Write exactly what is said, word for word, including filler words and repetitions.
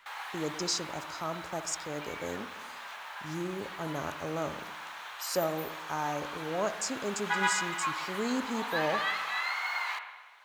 the addition of complex caregiving, you are not alone. So I want to introduce you to three people